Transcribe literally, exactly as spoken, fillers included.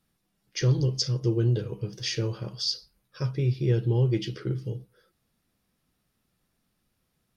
John looked out the window of the show house, happy he had mortgage approval.